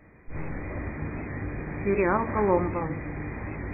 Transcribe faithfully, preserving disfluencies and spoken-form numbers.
сериал коломбо